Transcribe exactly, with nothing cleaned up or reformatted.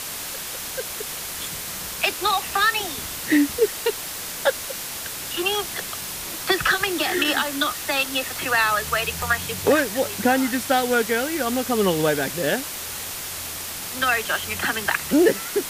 It's not funny. Can you just come and get me? I'm not staying here for two hours waiting for my shift. Wait, what? Can't you just start work early? I'm not coming all the way back there. No, Josh, you're coming back.